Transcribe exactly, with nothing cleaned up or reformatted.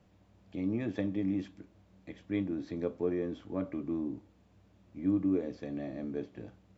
can you scientists explain to Singaporeans what to do you do as an ambassador